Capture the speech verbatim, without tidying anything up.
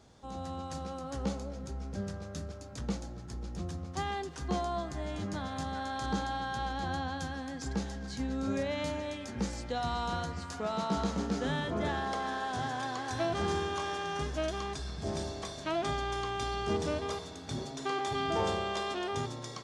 And fall they must to raise stars from the dust.